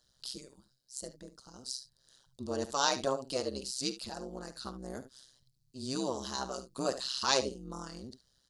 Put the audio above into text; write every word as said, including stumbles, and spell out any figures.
"Q," said Big Klaus. "But if I don't get any sea cattle when I come there, you will have a good hiding, mind."